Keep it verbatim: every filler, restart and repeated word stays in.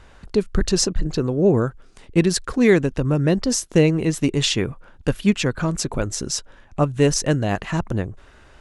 active participant in the war, it is clear that the momentous thing is the issue, the future consequences of this and that happening.